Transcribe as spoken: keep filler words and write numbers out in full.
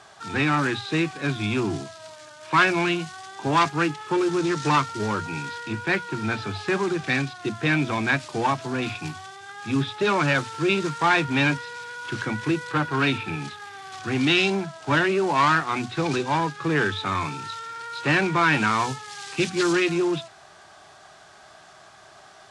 They are as safe as you. Finally, cooperate fully with your block wardens. Effectiveness of civil defense depends on that cooperation. You still have three to five minutes to complete preparations. Remain where you are until the all clear sounds. Stand by now. Keep your radios